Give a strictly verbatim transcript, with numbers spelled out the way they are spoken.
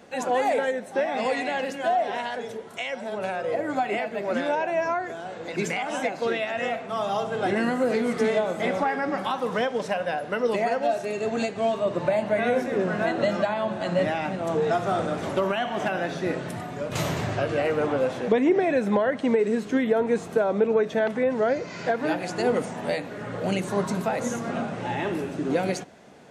States. All United States. All United States. I had it. Everyone had it. Everybody had it. You had it, Art? In Mexico, they had it. No, I was like. You remember they were too young. Hey, I remember all the rebels had that. Remember those rebels? They would let go of the band right here and then down and then. Yeah. You know. That's how the rebels had that shit. I, I remember that shit. But he made his mark. He made history. Youngest uh, middleweight champion, right? Ever. Youngest ever. Only fourteen fights. I am. Youngest.